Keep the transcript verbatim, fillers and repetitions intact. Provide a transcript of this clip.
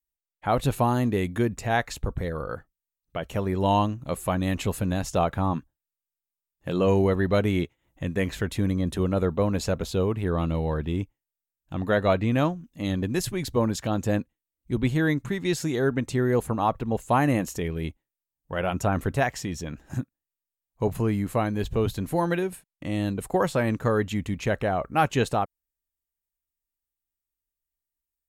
How to Find a Good Tax Preparer by Kelly Long of Financial Finesse dot com. Hello, everybody, and thanks for tuning into another bonus episode here on O R D. I'm Greg Audino, and in this week's bonus content, you'll be hearing previously aired material from Optimal Finance Daily, right on time for tax season. Hopefully you find this post informative, and of course I encourage you to check out not just Optimal